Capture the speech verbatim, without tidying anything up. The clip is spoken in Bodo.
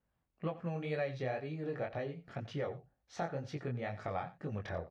लखनौनि रायजोआरि रोगाथाइ खान्थियाव साखोन सिखोननि आंखाला गोमोथाव।